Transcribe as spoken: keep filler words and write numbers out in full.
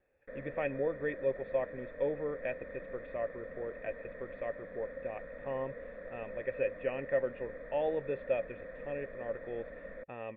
You can find more great local soccer news over at the Pittsburgh Soccer Report at pittsburgh soccer report dot com. Um, like I said, John covered sort of all of this stuff. There's a ton of different articles. Um,